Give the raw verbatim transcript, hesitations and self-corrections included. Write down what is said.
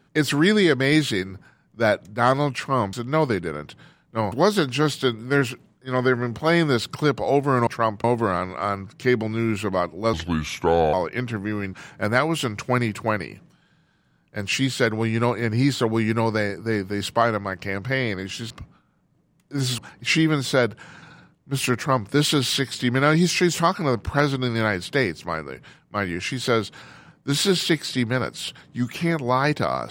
It's really amazing that Donald Trump said, no, they didn't. No, it wasn't just a, there's, you know, they've been playing this clip over and over, Trump over on, on cable news about Lesley Stahl interviewing, and that was in twenty twenty. And she said, well, you know, and he said, well, you know, they, they, they spied on my campaign. And she's, this is, she even said, Mister Trump, this is sixty minutes. He's, she's talking to the President of the United States, mind, mind you. She says, this is sixty minutes. You can't lie to us.